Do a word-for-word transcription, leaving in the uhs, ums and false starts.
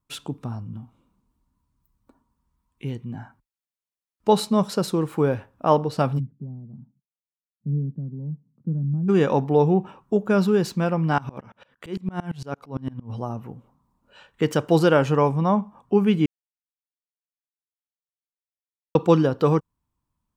pannu. jedna. Po snoch sa surfuje, alebo sa v nich pláva. Lietadlo, ktoré maľuje oblohu, ukazuje smerom nahor, keď máš zaklonenú hlavu. Keď sa pozeráš rovno, uvidíš to podľa toho,